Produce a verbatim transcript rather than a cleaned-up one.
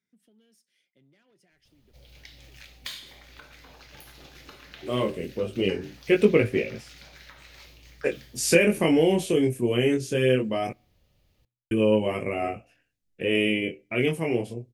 Ok, pues bien, ¿qué tú prefieres? Ser famoso, influencer, barra, barra eh, alguien famoso